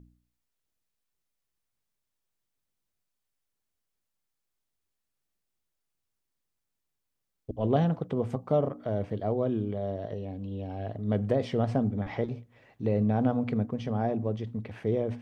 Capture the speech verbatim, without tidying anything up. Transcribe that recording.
والله انا كنت بفكر آه، في الاول آه، يعني آه، ما ابداش مثلا بمحل، لان انا ممكن ما يكونش معايا البادجت مكفيه